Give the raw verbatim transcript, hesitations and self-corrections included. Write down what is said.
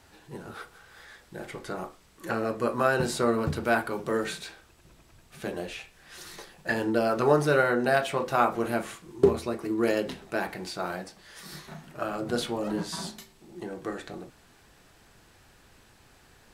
you know, natural top. Uh, but mine is sort of a tobacco burst finish. And uh, the ones that are natural top would have most likely red back and sides. Uh, this one is, you know, burst on the